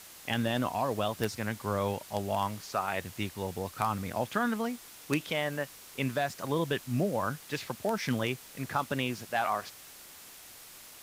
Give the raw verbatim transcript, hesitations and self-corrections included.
and then our wealth is going to grow alongside the global economy. Alternatively, we can invest a little bit more disproportionately in companies that are